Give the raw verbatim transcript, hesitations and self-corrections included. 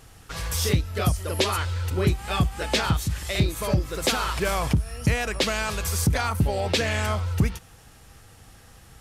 Shake up the block, wake up the cops, aim for the top. Yo, air the ground, let the sky fall down. We